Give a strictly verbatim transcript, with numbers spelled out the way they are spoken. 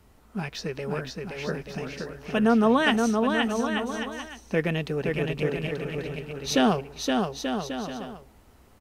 Actually, they were. Actually, they were. Actually, they were. But nonetheless, but nonetheless, but nonetheless, they're going to do it. They're going to do it again. So, so, so, so.